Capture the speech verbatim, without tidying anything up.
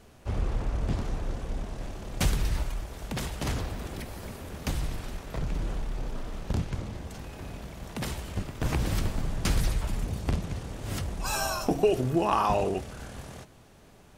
Oh, wow.